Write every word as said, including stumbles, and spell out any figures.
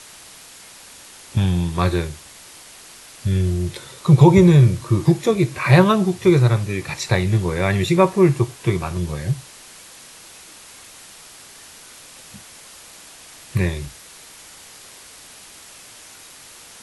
음, 맞아요. 음, 그럼 거기는 그 국적이, 다양한 국적의 사람들이 같이 다 있는 거예요? 아니면 싱가포르 쪽 국적이 많은 거예요? 네.